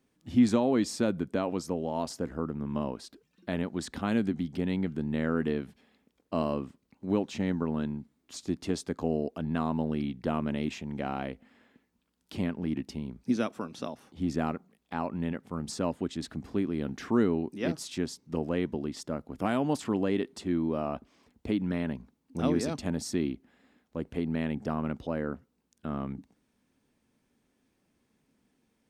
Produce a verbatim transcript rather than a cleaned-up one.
he's always said that that was the loss that hurt him the most. And it was kind of the beginning of the narrative of Wilt Chamberlain, statistical anomaly, domination guy, can't lead a team. He's out for himself. He's out out and in it for himself, which is completely untrue. Yeah. It's just the label he stuck with. I almost relate it to uh, Peyton Manning when oh, he was yeah. at Tennessee. Like Peyton Manning, dominant player. Um,